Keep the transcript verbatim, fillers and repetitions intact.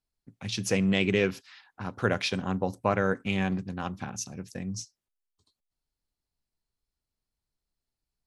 I should say, negative uh, production on both butter and the non-fat side of things.